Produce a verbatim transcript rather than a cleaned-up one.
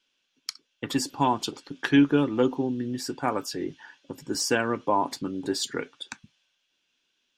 It is part of the Cougar Local Municipality of the Sarah Baartman District.